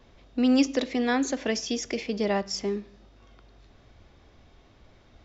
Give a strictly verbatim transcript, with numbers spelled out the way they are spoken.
министр финансов российской федерации